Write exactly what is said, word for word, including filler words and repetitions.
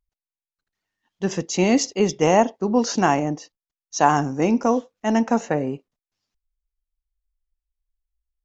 De fertsjinst is dêr dûbelsnijend: sa in winkel en in kafee.